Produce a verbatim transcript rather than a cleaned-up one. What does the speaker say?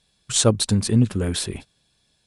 substance in it loosely.